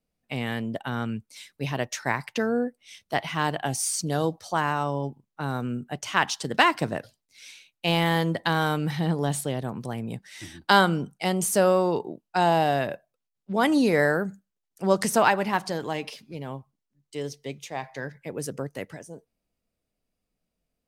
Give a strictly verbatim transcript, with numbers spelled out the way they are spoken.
And um, we had a tractor that had a snow plow um, attached to the back of it. And um, Leslie, I don't blame you. Mm-hmm. Um, and so uh, one year, well, cause so I would have to like, you know, do this big tractor. It was a birthday present.